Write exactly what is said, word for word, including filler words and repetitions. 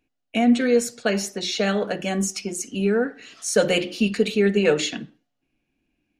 Andreas placed the shell against his ear so that he could hear the ocean.